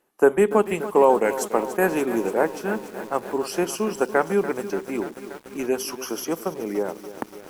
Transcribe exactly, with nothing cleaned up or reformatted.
També pot incloure expertesa i lideratge en processos de canvi organitzatiu i de successió familiar.